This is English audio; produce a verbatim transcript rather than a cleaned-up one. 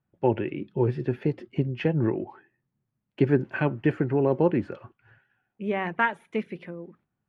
body, or is it a fit in general, given how different all our bodies are? Yeah, that's difficult.